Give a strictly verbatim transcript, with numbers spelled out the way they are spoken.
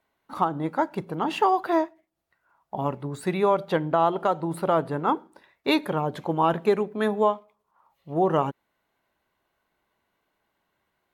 کھانے کا کتنا شوق ہے۔ اور دوسری اور چنڈال کا دوسرا جنم ایک راجکمار کے روپ میں ہوا۔ وہ راج